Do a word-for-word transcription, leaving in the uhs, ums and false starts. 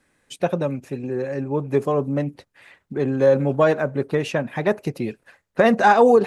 بتستخدم في الويب ديفلوبمنت، الموبايل ابلكيشن، حاجات كتير. فانت اول